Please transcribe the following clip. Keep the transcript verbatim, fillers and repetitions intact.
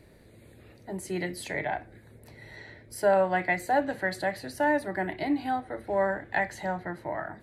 and seated straight up. So like I said, the first exercise, we're gonna inhale for four, exhale for four.